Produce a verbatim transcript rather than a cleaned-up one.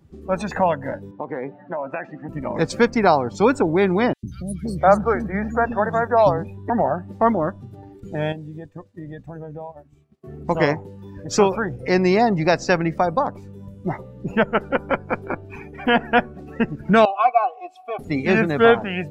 Let's just call it good. Okay. No, it's actually fifty dollars. It's fifty dollars, so it's a win-win. Absolutely. So you spend twenty-five dollars or more, or more, and you get you get twenty-five dollars. Okay. So, so in the end, you got seventy-five bucks. No. No, I got it. It's fifty, isn't it? It's fifty.